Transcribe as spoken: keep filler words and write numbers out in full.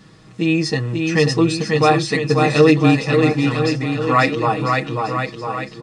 These and These translucent and plastic, the L E D can become bright light, bright light, bright light.